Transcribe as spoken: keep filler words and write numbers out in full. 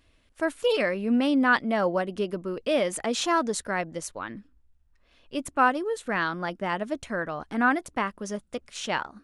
For fear you may not know what a gigaboo is, I shall describe this one. Its body was round like that of a turtle, and on its back was a thick shell.